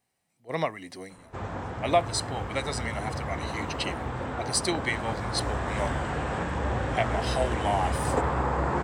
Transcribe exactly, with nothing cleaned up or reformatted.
what am I really doing here? I love the sport, but that doesn't mean I have to run a huge gym. I can still be involved in the sport and not have my whole life